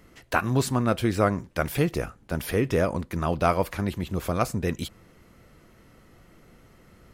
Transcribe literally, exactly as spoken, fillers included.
dann muss man natürlich sagen, dann fällt der, dann fällt der und genau darauf kann ich mich nur verlassen, denn ich